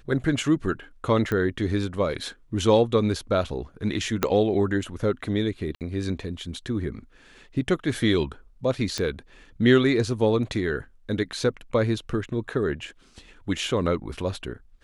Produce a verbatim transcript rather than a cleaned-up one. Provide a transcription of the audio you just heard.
When Prince Rupert, contrary to his advice, resolved on this battle and issued all orders without communicating his intentions to him, he took the field, but, he said, merely as a volunteer, and except by his personal courage, which shone out with lustre.